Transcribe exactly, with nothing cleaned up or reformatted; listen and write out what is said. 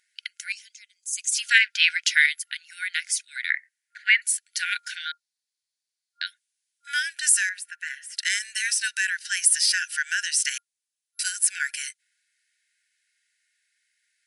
and three hundred sixty-five day returns on your next order. Quince dot com. Mom deserves the best, and there's no better place to shop for Mother's Day. Foods Market.